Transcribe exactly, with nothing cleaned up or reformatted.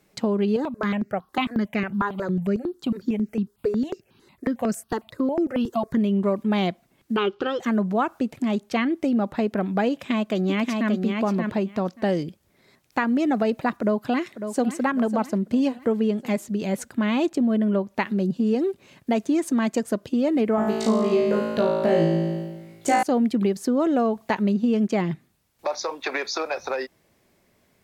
Victoria បានប្រកាសនៅការបើកឡើងវិញជំហានទីពីរឬក៏ Step two Reopening Roadmap ដែលត្រូវអនុវត្តពីថ្ងៃច័ន្ទទីម្ភៃប្រាំបីខែកញ្ញាឆ្នាំពីរពាន់ម្ភៃតទៅតើមានអ្វីផ្លាស់ប្ដូរខ្លះសូមស្ដាប់នៅបទសម្ភាសន៍រវាង เอส บี เอส ខ្មែរជាមួយនឹងលោកតាក់មេងហៀងដែលជាសមាជិកសភានៃរដ្ឋ Victoria ដូចតទៅចាសសូមជម្រាបសួរលោកតាក់មេងហៀងចា៎បាទសូមជម្រាបសួរអ្នកស្រី